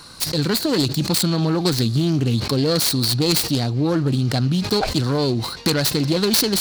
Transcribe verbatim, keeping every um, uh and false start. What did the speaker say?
El resto del equipo son homólogos de Jean Grey, Colossus, Bestia, Wolverine, Gambito y Rogue, pero hasta el día de hoy se